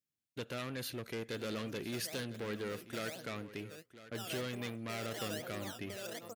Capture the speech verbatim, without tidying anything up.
The town is located along the eastern border of Clark County, adjoining Marathon County.